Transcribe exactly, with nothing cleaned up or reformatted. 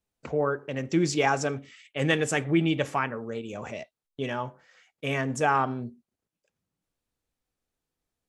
support and enthusiasm. And then it's like, we need to find a radio hit, you know? And, um,